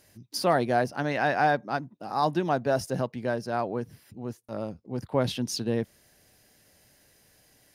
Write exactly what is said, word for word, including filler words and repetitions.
Sorry, guys. I mean, I, I, I, I'll do my best to help you guys out with with uh, with questions today.